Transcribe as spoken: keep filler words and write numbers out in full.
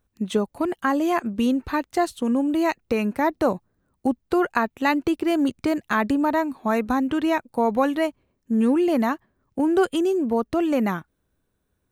ᱡᱚᱠᱷᱚᱱ ᱟᱞᱮᱭᱟᱜ ᱵᱤᱱ ᱯᱷᱟᱨᱪᱟ ᱥᱩᱱᱩᱢ ᱨᱮᱭᱟᱜ ᱴᱮᱝᱠᱟᱨ ᱫᱚ ᱩᱛᱛᱚᱨ ᱟᱴᱞᱟᱱᱴᱤᱠ ᱨᱮ ᱢᱤᱫᱴᱟᱝ ᱟᱹᱰᱤ ᱢᱟᱨᱟᱝ ᱦᱚᱭᱼᱵᱷᱟᱱᱰᱩ ᱨᱮᱭᱟᱜ ᱠᱚᱵᱚᱞ ᱨᱮ ᱧᱩᱨ ᱞᱮᱱᱟ ᱩᱱᱫᱚ ᱤᱧᱤᱧ ᱵᱚᱛᱚᱨ ᱞᱮᱱᱟ ᱾